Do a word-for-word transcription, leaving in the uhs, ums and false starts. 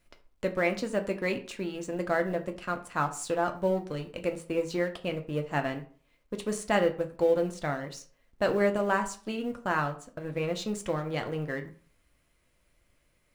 The branches of the great trees in the garden of the Count's house stood out boldly against the azure canopy of heaven, which was studded with golden stars, but where the last fleeting clouds of a vanishing storm yet lingered.